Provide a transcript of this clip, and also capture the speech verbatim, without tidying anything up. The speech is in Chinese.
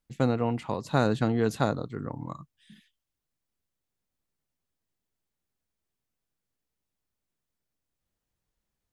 份的这种炒菜的，像粤菜的这种吗？